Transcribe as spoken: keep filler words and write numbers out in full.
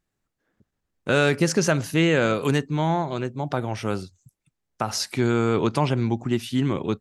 Euh, qu'est-ce que ça me fait? Euh, honnêtement, honnêtement, pas grand-chose. Parce que autant j'aime beaucoup les films,